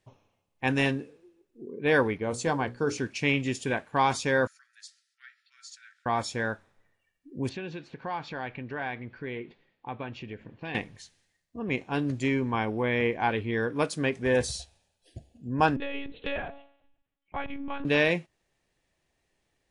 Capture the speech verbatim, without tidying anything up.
And then there we go. See how my cursor changes to that crosshair from this white plus to that crosshair. As soon as it's the crosshair, I can drag and create a bunch of different things. Let me undo my way out of here. Let's make this Monday instead. If I do Monday,